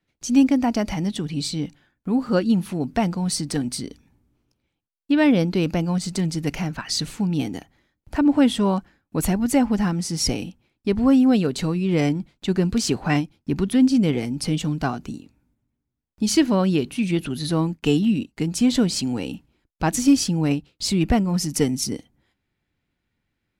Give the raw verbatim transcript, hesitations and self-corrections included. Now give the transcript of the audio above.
今天跟大家谈的主题是如何应付办公室政治。一般人对办公室政治的看法是负面的，他们会说，我才不在乎他们是谁，也不会因为有求于人就跟不喜欢也不尊敬的人称兄道弟。你是否也拒绝组织中给予跟接受行为，把这些行为视为办公室政治？